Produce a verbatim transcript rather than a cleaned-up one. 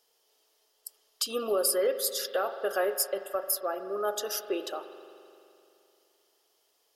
Timur selbst starb bereits etwa zwei Monate später.